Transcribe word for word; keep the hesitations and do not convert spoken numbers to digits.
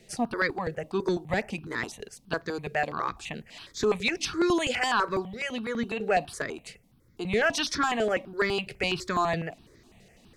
it's not the right word, that Google recognizes that they're the better option. So if you truly have a really, really good website, and you're not just trying to like rank based on